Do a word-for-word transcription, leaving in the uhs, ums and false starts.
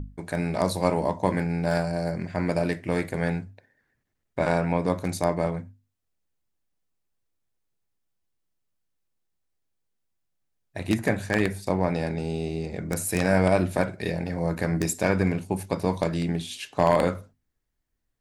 وكان أصغر وأقوى من آه، محمد علي كلاي كمان. فالموضوع كان صعب أوي. أكيد كان خايف طبعا يعني، بس هنا بقى الفرق يعني هو كان بيستخدم الخوف كطاقة، دي مش كعائق.